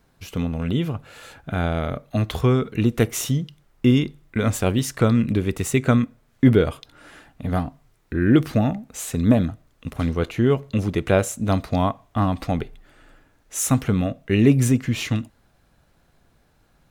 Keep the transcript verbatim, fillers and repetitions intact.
justement dans le livre, euh, entre les taxis et un service comme de V T C comme Uber. Et ben, le point, c'est le même. On prend une voiture, on vous déplace d'un point A à un point B. Simplement, l'exécution